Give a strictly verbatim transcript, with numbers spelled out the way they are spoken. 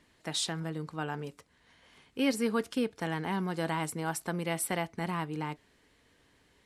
tessen velünk valamit. Érzi, hogy képtelen elmagyarázni azt, amire szeretne rávilág.